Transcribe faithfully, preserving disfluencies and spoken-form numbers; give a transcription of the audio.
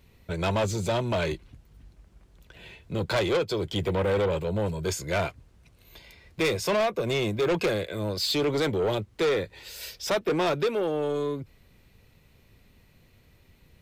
ナマズ三昧の回をちょっと聞いてもらえればと思うのですが、で、その後に、で、ロケの収録全部終わって、さてまあでも、